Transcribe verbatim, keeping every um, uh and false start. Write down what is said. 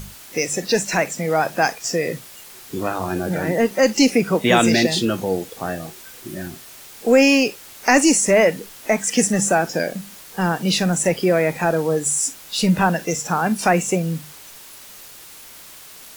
this. It just takes me right back to wow, I know, you know a, a difficult the position. The unmentionable player. Yeah. We, as you said, ex-Kisuno Sato, uh, Nishonoseki Oyakata was Shimpan at this time, facing